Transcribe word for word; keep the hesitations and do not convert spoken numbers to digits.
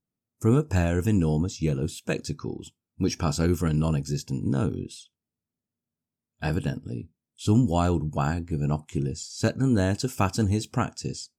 from a pair of enormous yellow spectacles which pass over a non-existent nose. Evidently, some wild wag of an oculist set them there to fatten his practice